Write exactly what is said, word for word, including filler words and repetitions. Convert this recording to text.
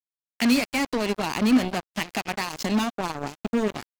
อันนี้อย่าแก้ตัวดีกว่าอันนี้เหมือนแบบหันกลับมาด่าฉันมากกว่าว่ะที่พูดอ่ะ